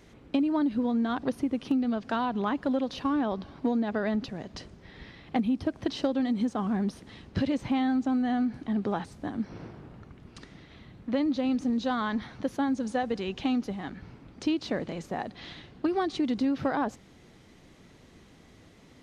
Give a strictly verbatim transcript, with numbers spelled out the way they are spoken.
Anyone who will not receive the kingdom of God like a little child will never enter it. And he took the children in his arms, put his hands on them, and blessed them. Then James and John, the sons of Zebedee, came to him. "Teacher," they said, "we want you to do for us